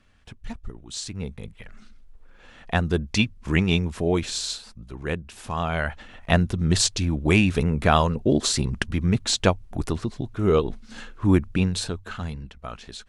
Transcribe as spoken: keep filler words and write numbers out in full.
Pepper was singing again, and the deep ringing voice, the red fire, and the misty waving gown all seemed to be mixed up with the little girl who had been so kind about his